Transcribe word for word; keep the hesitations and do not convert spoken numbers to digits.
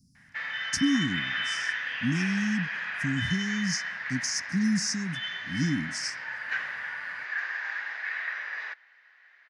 Tools made for his exclusive use.